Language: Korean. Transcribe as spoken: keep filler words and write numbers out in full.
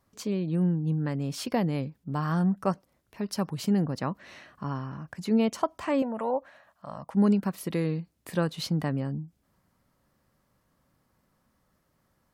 칠육님만의 시간을 마음껏 펼쳐보시는 거죠. 아, 그 중에 첫 타임으로 어, 굿모닝 팝스를 들어주신다면